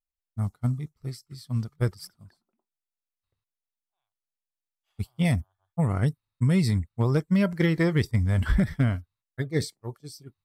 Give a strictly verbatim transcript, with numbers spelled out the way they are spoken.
Now, can we place this on the pedestals? We can. Alright. Amazing. Well, let me upgrade everything then. I guess progress